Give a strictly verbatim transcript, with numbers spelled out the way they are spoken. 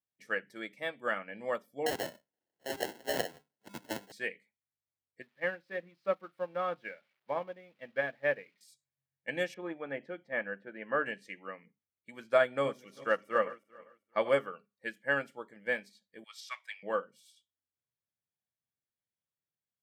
trip to a campground in North Florida. Sick. His parents said he suffered from nausea, vomiting, and bad headaches. Initially, when they took Tanner to the emergency room, he was diagnosed with strep throat. However, his parents were convinced it was something worse.